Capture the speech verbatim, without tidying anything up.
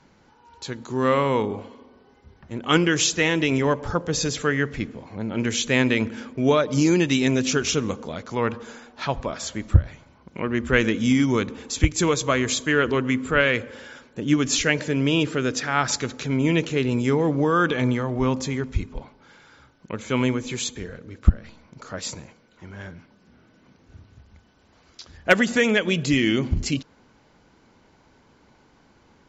to grow in understanding your purposes for your people and understanding what unity in the church should look like. Lord, help us, we pray. Lord, we pray that you would speak to us by your Spirit. Lord, we pray that you would strengthen me for the task of communicating your word and your will to your people. Lord, fill me with your Spirit, we pray. In Christ's name, amen. Everything that we do teaches